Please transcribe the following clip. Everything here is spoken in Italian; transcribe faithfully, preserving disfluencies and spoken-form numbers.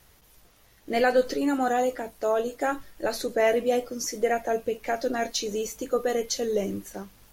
Nella dottrina morale cattolica la superbia è considerata il peccato narcisistico per eccellenza.